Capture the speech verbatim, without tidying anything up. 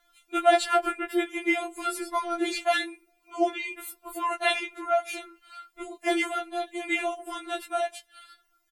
The match happened between India versus Bangladesh and no need for any introduction to anyone that India won that match.